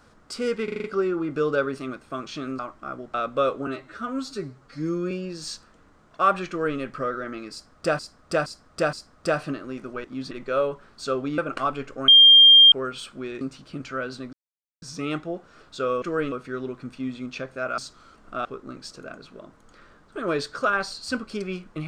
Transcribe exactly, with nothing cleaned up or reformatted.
Typically, we build everything with functions, I will, uh, but when it comes to G U Is, object-oriented programming is des des des definitely the way usually to go. So we have an object-oriented course with Tkinter as an example. So if you're a little confused, you can check that out. Uh, put links to that as well. So anyways, class, simple K V,